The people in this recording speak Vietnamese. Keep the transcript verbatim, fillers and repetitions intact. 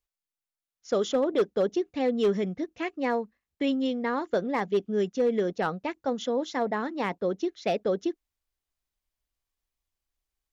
Xổ số được tổ chức theo nhiều hình thức khác nhau, tuy nhiên nó vẫn là việc người chơi lựa chọn các con số, sau đó nhà tổ chức sẽ tổ chức